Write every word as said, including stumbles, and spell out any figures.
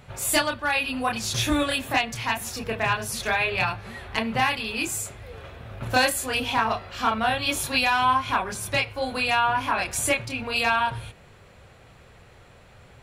celebrating what is truly fantastic about Australia, and that is, firstly, how harmonious we are, how respectful we are, how accepting we are.